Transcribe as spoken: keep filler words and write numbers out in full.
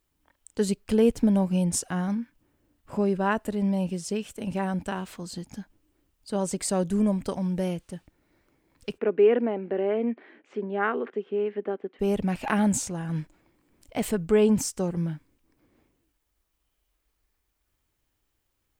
Dus ik kleed me nog eens aan, gooi water in mijn gezicht en ga aan tafel zitten, zoals ik zou doen om te ontbijten. Ik probeer mijn brein signalen te geven dat het weer mag aanslaan. Even brainstormen.